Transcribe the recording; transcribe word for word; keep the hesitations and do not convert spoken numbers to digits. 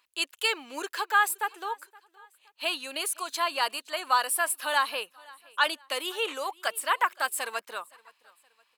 इतके मूर्ख का असतात लोक? हे युनेस्कोच्या यादीतले वारसा स्थळ आहे आणि तरीही लोक कचरा टाकतात सर्वत्र.